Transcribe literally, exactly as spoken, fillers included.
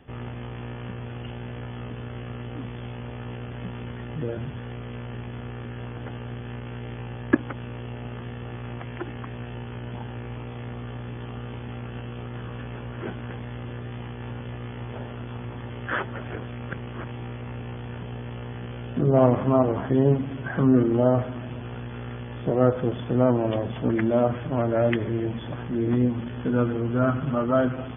Yeah. بسم الله الرحمن الرحيم. الحمد لله والصلاة والسلام على رسول الله وعلى آله وصحبه واهتدى بهداه. ما بعد،